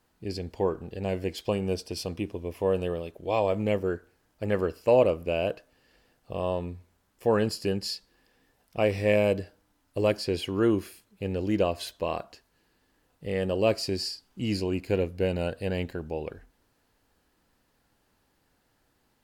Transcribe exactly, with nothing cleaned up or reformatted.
is important. And I've explained this to some people before, and they were like, wow, I've never, I never thought of that. Um, for instance, I had Alexis Roof in the leadoff spot, and Alexis easily could have been a, an anchor bowler.